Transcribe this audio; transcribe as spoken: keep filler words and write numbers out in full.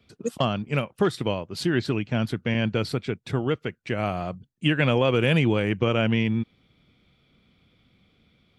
fun. You know, first of all, the Serious Silly Concert Band does such a terrific job. You're going to love it anyway, but I mean,